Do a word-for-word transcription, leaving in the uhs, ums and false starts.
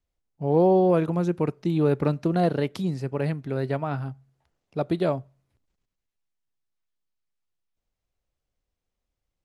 Oh, algo más deportivo. De pronto una R quince, por ejemplo, de Yamaha. ¿La ha pillado?